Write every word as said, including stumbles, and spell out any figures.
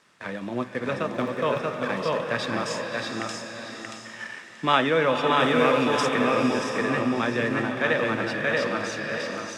礼拝を守ってくださったことを感謝いたします。まあいろいろ報告もあるんですけれども、交わりの中でお話をいたします。